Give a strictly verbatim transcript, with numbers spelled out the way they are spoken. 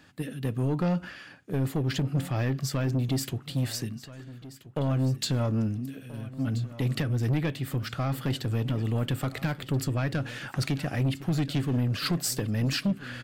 der, der Bürger äh, vor bestimmten Verhaltensweisen, die destruktiv sind. Und ähm, man denkt ja immer sehr negativ vom Strafrecht, da werden also Leute verknackt und so weiter. Es geht ja eigentlich positiv um den Schutz der Menschen.